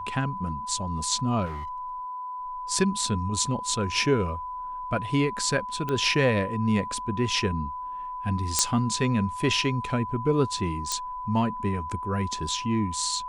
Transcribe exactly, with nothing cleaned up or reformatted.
encampments on the snow. Simpson was not so sure, but he accepted a share in the expedition, and his hunting and fishing capabilities might be of the greatest use.